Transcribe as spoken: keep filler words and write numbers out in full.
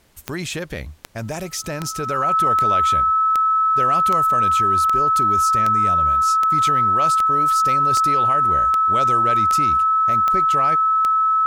free shipping, and that extends to their outdoor collection. Their outdoor furniture is built to withstand the elements, featuring rust-proof stainless steel hardware, weather-ready teak, and quick-dry